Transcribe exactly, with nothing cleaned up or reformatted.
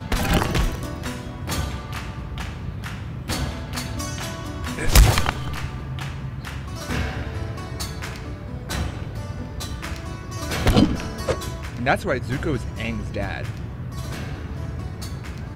And that's why Zuko is Aang's dad.